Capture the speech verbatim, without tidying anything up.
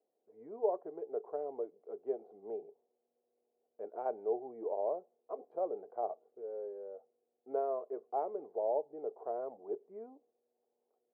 you are committing a crime against me, and I know who you are, I'm telling the cops. Yeah, yeah. Now, if I'm involved in a crime with you,